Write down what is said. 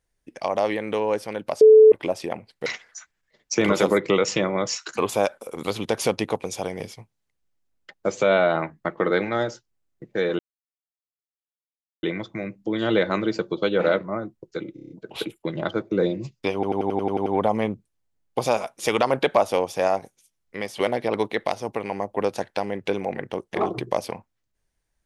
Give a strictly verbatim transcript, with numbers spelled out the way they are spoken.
Ahora viendo eso en el pasado, porque lo hacíamos, pero, Sí, pero, no o sé sea, por qué lo hacíamos. pero, o sea, resulta exótico pensar en eso. Hasta me acordé una vez que le dimos como un puño a Alejandro y se puso a llorar, ¿no? Del, del- del puñazo que le dimos. Seguramente, o sea, seguramente pasó, o sea, me suena que algo que pasó, pero no me acuerdo exactamente el momento en el que pasó.